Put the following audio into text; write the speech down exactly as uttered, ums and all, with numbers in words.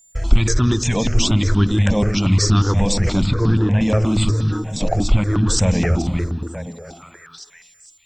Predstavnici opuštenih vojnih oružanih snaga Bosne i Hercegovine najavili su okupljanje u Sarajevu.